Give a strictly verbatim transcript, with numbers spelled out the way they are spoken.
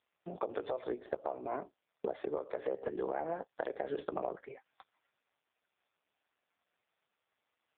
com tots els rics de Palmar, la seva caseta llogada per a casos de malaltia.